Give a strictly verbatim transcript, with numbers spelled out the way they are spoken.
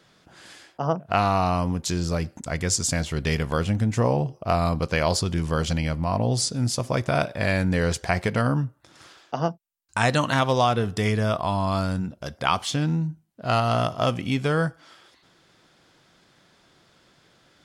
Uh-huh. Um, which is like, I guess it stands for data version control, uh, but they also do versioning of models and stuff like that. And there's Pachyderm. Uh-huh. I don't have a lot of data on adoption uh, of either.